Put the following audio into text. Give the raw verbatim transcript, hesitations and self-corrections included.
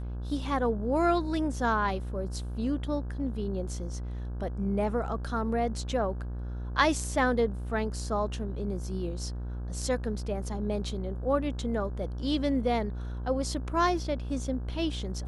He had a worldling's eye for its futile conveniences, but never a comrade's joke. I sounded Frank Saltram in his ears, a circumstance I mentioned in order to note that even then I was surprised at his impatience